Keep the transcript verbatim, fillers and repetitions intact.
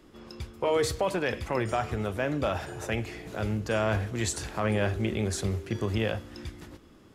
Well, we spotted it probably back in November, I think, and uh, we're just having a meeting with some people here.